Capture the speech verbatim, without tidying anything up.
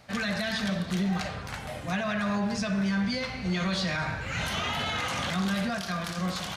Kula jasho la mkulima. Wale wanawaumiza mniambie ninyoroshe hapa. Na unajua atawanyorosha.